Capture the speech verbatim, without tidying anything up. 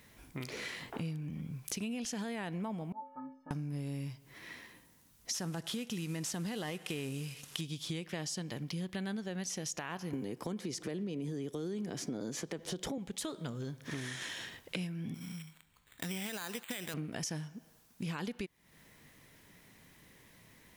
Mm. Øhm, til gengæld så havde jeg en mormor, som, øh, som var kirkelig, men som heller ikke øh, gik i kirke hver søndag. Men de havde blandt andet været med til at starte en øh, grundtvigsk valgmenighed i Rødding og sådan noget, så, der, så troen betød noget. Mm. Øhm, og vi har heller aldrig talt om, altså, vi har aldrig bedt